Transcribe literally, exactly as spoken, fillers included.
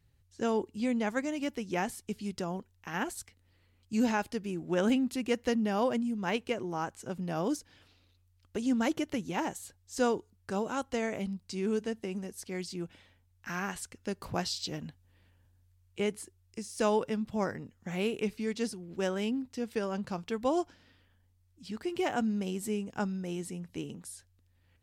So you're never going to get the yes if you don't ask. You have to be willing to get the no, and you might get lots of no's, but you might get the yes. So go out there and do the thing that scares you. Ask the question. It's, it's so important, right? If you're just willing to feel uncomfortable, you can get amazing, amazing things.